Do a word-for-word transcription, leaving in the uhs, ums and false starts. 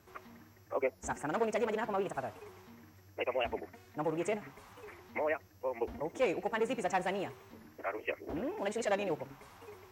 Oke. Okay. Sana nampung nichaji majina yako mawili tafadhali. Naitwa Moya Kombo. Naomba urudie tena. Moya Kombo. Okay, uko pande zipi za Tanzania? Arusha. Mm, unajishughulisha na nini huko?